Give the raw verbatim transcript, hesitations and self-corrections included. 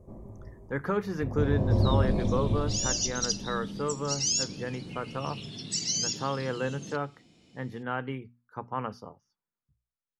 Their coaches included Natalia Dubova, Tatiana Tarasova, Evgeny Fatov, Natalia Linichuk, and Gennady Karponosov.